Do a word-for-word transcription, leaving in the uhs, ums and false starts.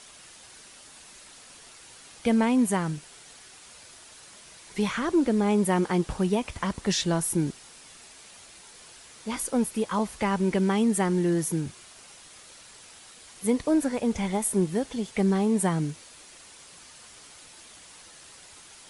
Gemeinsam. Wir haben gemeinsam ein Projekt abgeschlossen. Lass uns die Aufgaben gemeinsam lösen. Sind unsere Interessen wirklich gemeinsam?